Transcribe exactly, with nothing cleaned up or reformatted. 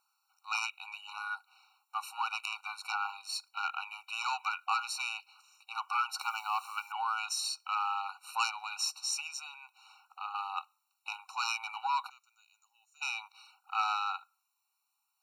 late in the year before they gave those guys uh, a new deal. But obviously, you know, Burns coming off of a Norris uh, finalist season uh, and playing in the World Cup and the, and the whole thing, uh,